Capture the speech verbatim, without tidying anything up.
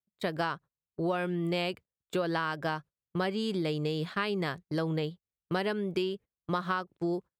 ꯅꯠꯇ꯭ꯔꯒ ꯋꯔꯝ ꯅꯦꯛ ꯆꯣꯂꯥꯒ ꯃꯔꯤ ꯂꯩꯅꯩ ꯍꯥꯏꯅ ꯂꯧꯅꯩ, ꯃꯔꯝꯗꯤ ꯃꯍꯥꯛꯄꯨ